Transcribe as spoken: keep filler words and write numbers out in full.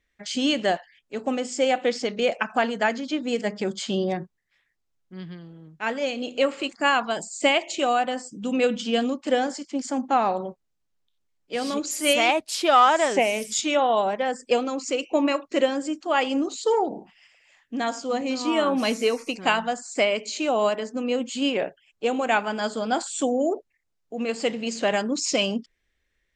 partida, eu comecei a perceber a qualidade de vida que eu tinha. Uhum. Alene, eu ficava sete horas do meu dia no trânsito em São Paulo. Eu não sei. Sete horas? Sete horas. Eu não sei como é o trânsito aí no sul, na sua região, mas eu Nossa. ficava sete horas no meu dia. Eu morava na Zona Sul, o meu serviço era no centro.